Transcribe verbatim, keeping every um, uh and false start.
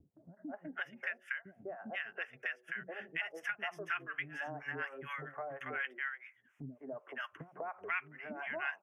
I think that's fair. Yeah, yeah, I think that's fair. And it's, t- it's tougher because it's not your proprietary, you know, you know property. You're not